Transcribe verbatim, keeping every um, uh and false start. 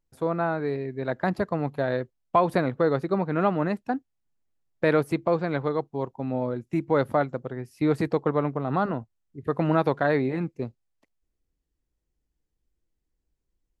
zona de, de la cancha como que eh, pausan el juego, así como que no lo amonestan, pero sí pausan el juego por como el tipo de falta, porque sí o sí tocó el balón con la mano y fue como una tocada evidente.